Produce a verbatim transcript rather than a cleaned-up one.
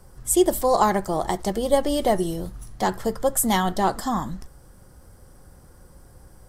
See the full article at w w w dot quickbooks now dot com.